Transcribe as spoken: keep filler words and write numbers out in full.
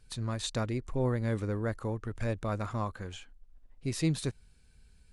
in my study poring over the record prepared by the Harkers. He seems to